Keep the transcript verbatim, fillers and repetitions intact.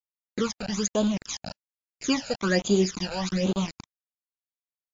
Просто безостановочно. Сердце колотилось в тревожный ритм.